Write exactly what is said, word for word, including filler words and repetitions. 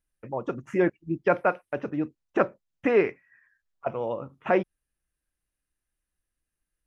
もうちょっと強い言っちゃった、あちょっと言っちゃって、あの、最